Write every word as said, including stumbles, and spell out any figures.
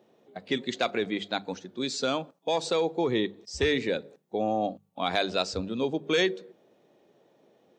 aquilo que está previsto na Constituição possa ocorrer, seja com a realização de um novo pleito,